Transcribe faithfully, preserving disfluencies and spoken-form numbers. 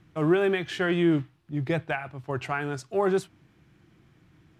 So really make sure you, you get that before trying this, or just